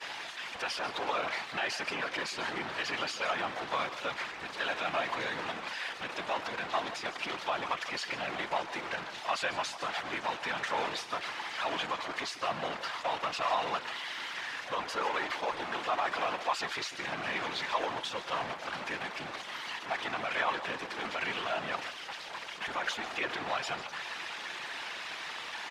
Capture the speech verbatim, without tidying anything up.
Tässä tulee näissäkin jakeissa hyvin esille se ajankuva, että nyt eletään aikoja, jolloin näiden valtioiden hallitsijat kilpailevat keskenään ylivaltiuden asemasta, ylivaltion roolista, halusivat kukistaa muut valtansa alle. Dante oli pohjimmiltaan aika lailla pasifisti, hän ei olisi halunnut sotaa, mutta hän tietenkin näki nämä realiteetit ympärillään ja hyväksyi tietynlaisen